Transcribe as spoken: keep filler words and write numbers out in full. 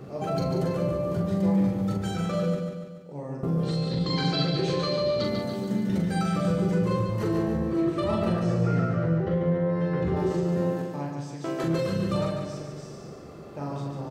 of the historian or the tradition. From that five to six, five to six thousand